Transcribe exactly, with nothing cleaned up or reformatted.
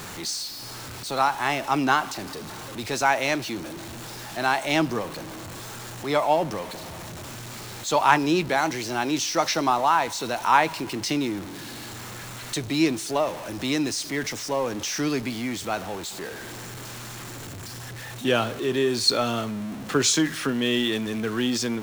So I, I, I'm not tempted because I am human and I am broken. We are all broken. So I need boundaries and I need structure in my life so that I can continue to be in flow and be in this spiritual flow and truly be used by the Holy Spirit. Yeah, it is um, pursuit for me, and, and the reason